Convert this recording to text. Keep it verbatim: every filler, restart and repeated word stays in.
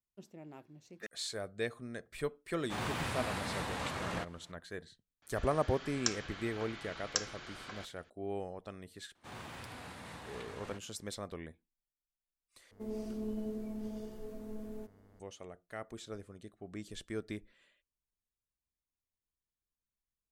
στην ανάγνωση. Σε αντέχουν. Ποιο, ποιο λογικό πιθανό να σε αντέχουν στην ανάγνωση, να ξέρεις. Και απλά να πω ότι επειδή εγώ ηλικιακά τώρα είχα τύχει να σε ακούω όταν, είχες, ε, όταν ήσουν στη Μέση Ανατολή. Αλλά κάπου η ραδιοφωνική εκπομπή είχες πει ότι